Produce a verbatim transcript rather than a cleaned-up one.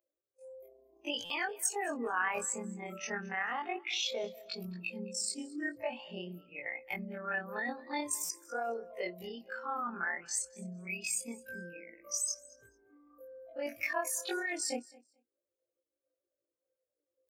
The answer lies in the dramatic shift in consumer behavior and the relentless growth of e-commerce in recent years. With customers